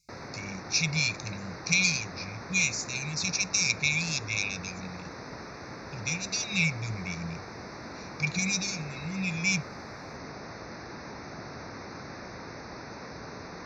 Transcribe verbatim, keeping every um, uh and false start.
ci dicono che oggi questa è una società che odia le donne, odia le donne e i bambini, perché una donna non è libera